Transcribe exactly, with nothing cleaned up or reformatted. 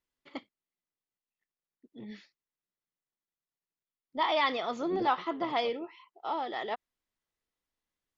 لا يعني اظن لو حد هيروح اه لا لو